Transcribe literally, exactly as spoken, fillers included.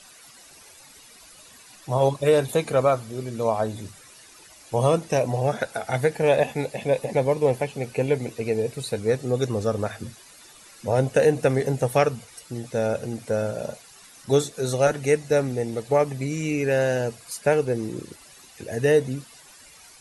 ما هو هي الفكره بقى، بيقول اللي هو عايزه. ما هو انت ما هو إح- على فكره احنا احنا احنا برضو ما ينفعش نتكلم من الايجابيات والسلبيات من وجهه نظرنا احنا. ما هو انت انت م- انت فرد. انت انت جزء صغير جدا من مجموعه كبيره بتستخدم الاداه دي.